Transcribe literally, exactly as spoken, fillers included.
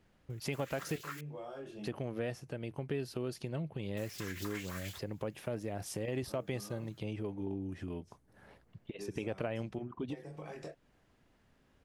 Sem contar que você, você linguagem. conversa também com pessoas que não conhecem o jogo, né? Você não pode fazer a série só pensando Aham, em quem jogou o jogo. Porque você tem que atrair exato. um público de. Aí, tá- aí, tá-